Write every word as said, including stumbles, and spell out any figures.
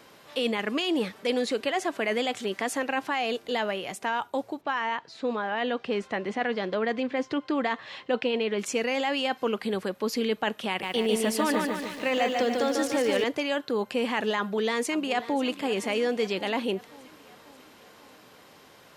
En Armenia, denunció que a las afueras de la clínica San Rafael la bahía estaba ocupada, sumado a lo que están desarrollando obras de infraestructura, lo que generó el cierre de la vía, por lo que no fue posible parquear en, en esa, esa zona. zona. Relató entonces que debido a lo anterior tuvo que dejar la ambulancia en vía pública y es ahí donde llega la gente.